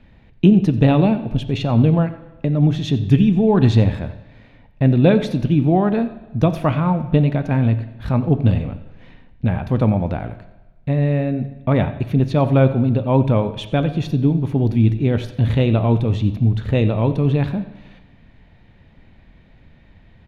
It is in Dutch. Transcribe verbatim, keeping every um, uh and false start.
in te bellen op een speciaal nummer en dan moesten ze drie woorden zeggen. En de leukste drie woorden, dat verhaal ben ik uiteindelijk gaan opnemen. Nou ja, het wordt allemaal wel duidelijk. En, oh ja, ik vind het zelf leuk om in de auto spelletjes te doen. Bijvoorbeeld wie het eerst een gele auto ziet, moet gele auto zeggen.